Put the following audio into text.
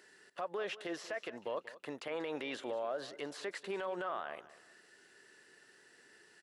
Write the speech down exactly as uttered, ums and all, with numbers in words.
published his second book containing these laws in sixteen oh nine.